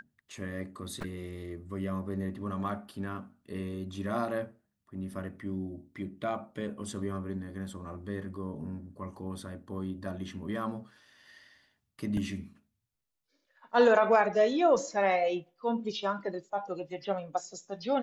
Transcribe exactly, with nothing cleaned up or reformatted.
Cioè, ecco, se vogliamo prendere tipo una macchina e girare, quindi fare più, più tappe, o se vogliamo prendere, che ne so, un albergo, un qualcosa e poi da lì ci muoviamo. Che dici? Allora, guarda, io sarei complice anche del fatto che viaggiamo in bassa stagione